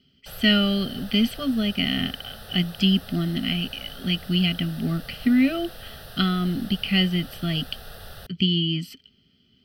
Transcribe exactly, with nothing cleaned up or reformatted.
So this was like a a deep one that I like we had to work through um, because it's like these